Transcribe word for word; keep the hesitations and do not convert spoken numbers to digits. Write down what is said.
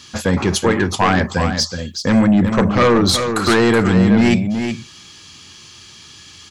think, it's what your client thinks. And when you propose creative and unique